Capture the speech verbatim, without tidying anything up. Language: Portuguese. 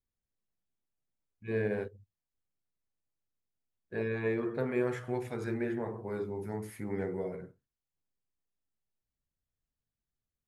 É, é, eu também acho que vou fazer a mesma coisa, vou ver um filme agora.